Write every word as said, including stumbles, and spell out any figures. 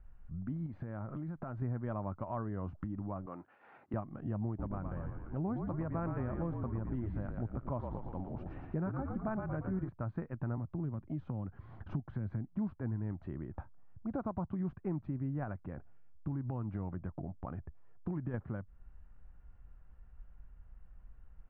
biisejä. Lisätään siihen vielä vaikka R E O Speedwagon ja, ja muita bändejä. Ja loistavia bändejä, loistavia biisejä, mutta kasvottomuus. Ja nämä kaikki bändit yhdistää se, että nämä tulivat isoon sukseeseen just ennen M T V:tä. Mitä tapahtui just M T V:n jälkeen? Tuli Bon Jovit ja kumppanit. Tuli Def Leppard.